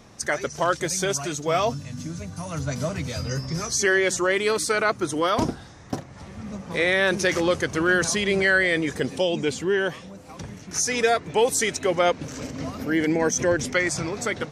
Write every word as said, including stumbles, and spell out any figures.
It's got the park assist as well. And choosing colors that go together. Sirius radio setup as well. And take a look at the rear seating area, and you can fold this rear seat up. Both seats go up for even more storage space, and it looks like the